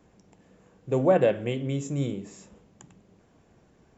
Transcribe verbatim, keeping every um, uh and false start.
the weather made me sneeze